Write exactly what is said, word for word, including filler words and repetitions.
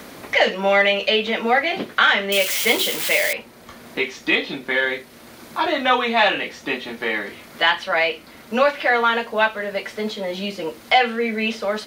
Good morning, Agent Morgan. I'm the Extension Fairy. Extension Fairy? I didn't know we had an Extension Fairy. That's right. North Carolina Cooperative Extension is using every resource